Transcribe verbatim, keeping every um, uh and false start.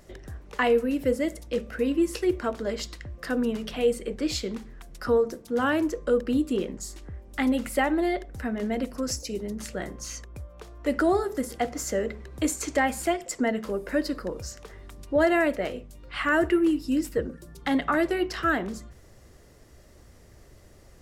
I revisit a previously published communiques edition called Blind Obedience and examine it from a medical student's lens. The goal of this episode is to dissect medical protocols. What are they? How do we use them? And are there times